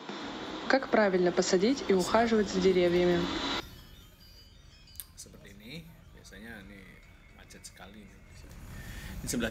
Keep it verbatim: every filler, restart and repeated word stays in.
Как правильно посадить и ухаживать за деревьями? Seperti ini, biasanya ini macet sekali nih. Di sebelah